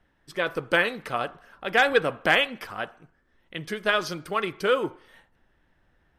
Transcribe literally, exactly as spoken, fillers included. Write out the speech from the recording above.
He's got the bang cut. A guy with a bang cut in two thousand twenty-two.